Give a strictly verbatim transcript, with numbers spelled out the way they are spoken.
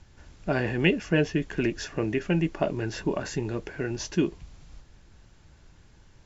I have made friends with colleagues from different departments who are single parents too